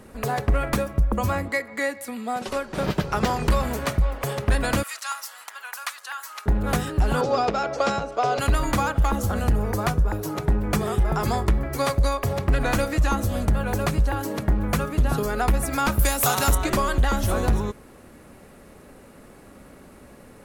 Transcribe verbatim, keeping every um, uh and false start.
Like Rodo, from my get get to my godo, I'm on go. Then I know if you chance, then I know if you chance. I know what bad pass, but I don't know bad pass, I don't know bad pass. I'm on go go, then I know if you chance, then I know if you chance, know if you chance. So when I miss my face, I just keep on dancing.